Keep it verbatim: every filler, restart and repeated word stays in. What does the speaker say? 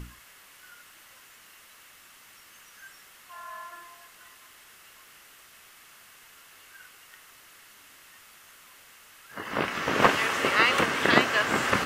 There's the island behind us.